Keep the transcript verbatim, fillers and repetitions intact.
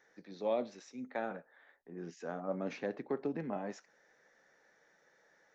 episódios, assim, cara, eles, a manchete cortou demais.